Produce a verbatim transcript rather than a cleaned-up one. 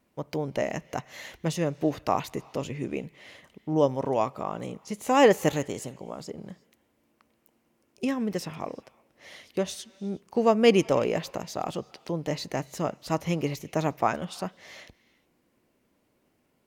mutta tuntee, että mä syön puhtaasti tosi hyvin luomuruokaa, niin sit sä laitat sen retisen kuvan sinne. Ihan mitä sä haluat. Jos kuva meditoijasta saa sut tuntea sitä, että sä oot henkisesti tasapainossa,